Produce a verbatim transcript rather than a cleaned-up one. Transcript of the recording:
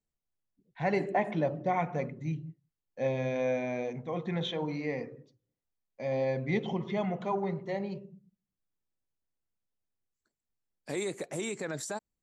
هل الاكله بتاعتك دي آه، انت قلت نشويات، آه، بيدخل فيها مكون تاني؟ هي ك... هي كنفسها